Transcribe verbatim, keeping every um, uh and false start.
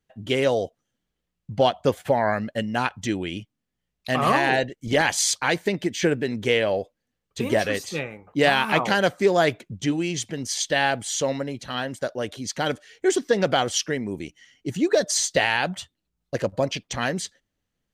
Gale bought the farm and not Dewey, and oh. had, yes, I think it should have been Gale to get it. Yeah, wow. I kind of feel like Dewey's been stabbed so many times that like he's kind of, here's the thing about a Scream movie. If you get stabbed like a bunch of times,